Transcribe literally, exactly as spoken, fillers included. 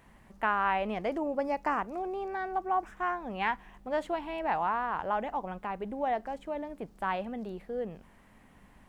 กายเนี่ยได้ดูบรรยากาศนู่นนี่นั่นรอบๆข้างอย่างเงี้ยมันก็ช่วยให้แบบว่าเราได้ออกกำลังกายไปด้วยแล้วก็ช่วยเรื่องจิตใจให้มันดีขึ้น